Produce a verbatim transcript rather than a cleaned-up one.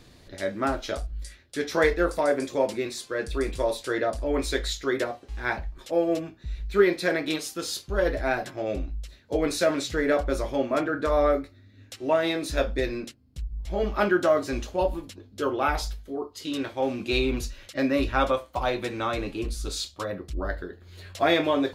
head-to-head matchup. Detroit, they're five and twelve against spread, three and twelve straight up, oh and six straight up at home, three and ten against the spread at home, oh and seven straight up as a home underdog. Lions have been home underdogs in twelve of their last fourteen home games, and they have a five and nine against the spread record. I am on the